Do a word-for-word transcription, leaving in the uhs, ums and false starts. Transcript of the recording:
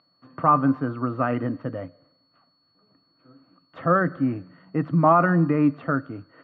provinces reside in today? Turkey. It's modern-day Turkey.